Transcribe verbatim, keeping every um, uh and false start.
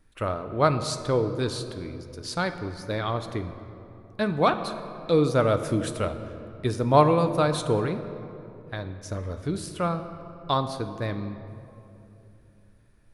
Indra once told this to his disciples. They asked him, "And what, O Zarathustra, is the moral of thy story?" And Zarathustra answered them,